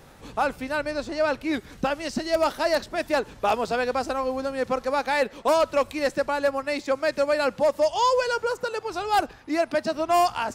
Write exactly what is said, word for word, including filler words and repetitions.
Al final Medo se lleva el kill. También se lleva Hayak Special. Vamos a ver qué pasa en Widomi porque va a caer. Otro kill este para Lemon Nation. Metro va a ir al pozo. ¡Oh! El aplasta le puede salvar. Y el pechazo no.